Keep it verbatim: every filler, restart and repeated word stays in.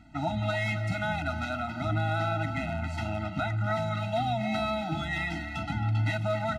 Home late tonight, I bet I've run out of gas on a back road along the way. If I work